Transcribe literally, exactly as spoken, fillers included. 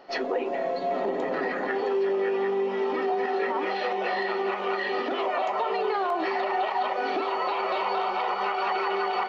Too late.